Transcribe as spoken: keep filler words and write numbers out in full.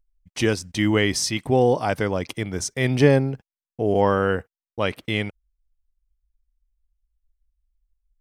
just do a sequel either like in this engine or like in